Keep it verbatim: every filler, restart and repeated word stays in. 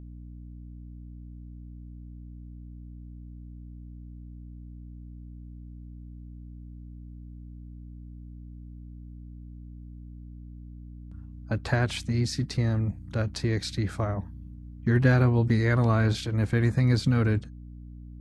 Attach the E C T M dot T X T file. Your data will be analyzed, and if anything is noted,